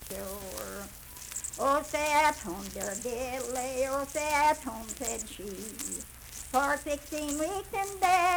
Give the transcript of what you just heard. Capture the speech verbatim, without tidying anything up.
shore. Oh, sat home, dear Dilly, oh, sat home, said she, for sixteen weeks in bed.